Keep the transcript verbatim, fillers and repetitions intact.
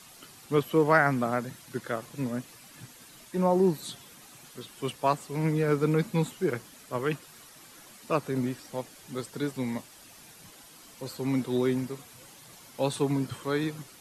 Uma pessoa vai andar de carro, não é? E não há luzes. As pessoas passam e é da noite não se vê, está bem? Tratem disso só, das três uma. Ou sou muito lindo, ou sou muito feio,